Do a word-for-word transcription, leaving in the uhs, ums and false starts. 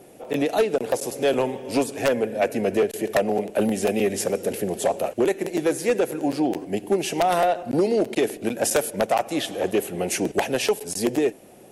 اللي أيضا خصصنا لهم جزء هام الاعتمادات في قانون الميزانية لسنة ألفين وتسعة عشر. ولكن إذا زيادة في الأجور ما يكونش معها نمو كافي، للأسف ما تعطيش الأهداف المنشود. وإحنا شفت زيادات